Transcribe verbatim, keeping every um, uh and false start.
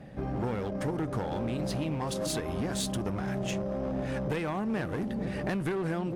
Royal protocol means he must say yes to the match. They are married, and Wilhelm